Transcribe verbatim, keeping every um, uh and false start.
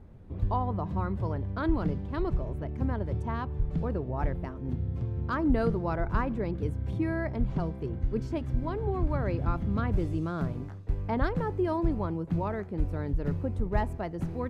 all the harmful and unwanted chemicals that come out of the tap or the water fountain. I know the water I drink is pure and healthy, which takes one more worry off my busy mind. And I'm not the only one with water concerns that are put to rest by the sports